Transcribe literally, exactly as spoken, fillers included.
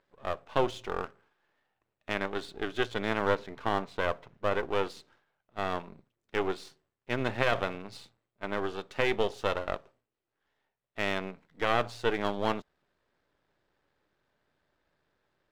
uh, poster, and it was it was just an interesting concept. But it was um, it was in the heavens, and there was a table set up, and God's sitting on one